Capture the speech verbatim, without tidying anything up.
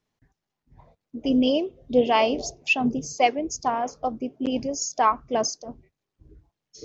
The name derives from the seven stars of the Pleiades star cluster.